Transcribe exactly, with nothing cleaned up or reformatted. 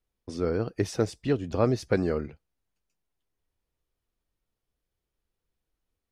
heures et s'inspire du drame espagnol.